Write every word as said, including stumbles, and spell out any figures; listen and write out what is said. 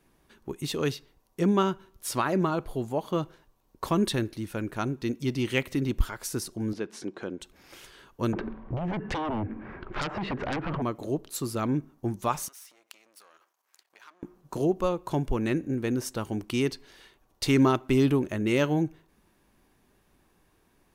wo ich euch immer zweimal pro Woche Content liefern kann, den ihr direkt in die Praxis umsetzen könnt. Und diese Themen fasse ich jetzt einfach mal grob zusammen, um was es hier gehen soll. Wir haben grobe Komponenten, wenn es darum geht, Thema Bildung, Ernährung.